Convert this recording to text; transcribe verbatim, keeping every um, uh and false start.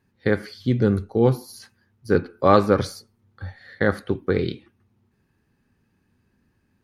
Have hidden costs that others have to pay.